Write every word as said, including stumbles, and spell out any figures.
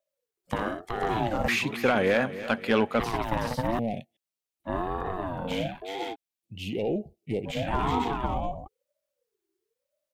Další, která je, tak je lokace. G O? Jo, G O.